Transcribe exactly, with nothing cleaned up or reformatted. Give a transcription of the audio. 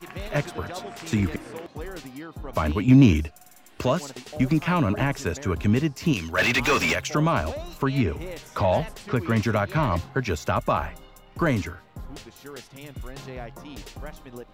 experts, so you can find what you need. Plus, you can count on access to a committed team ready to go the extra mile for you. Call, click Grainger dot com, or just stop by. Grainger.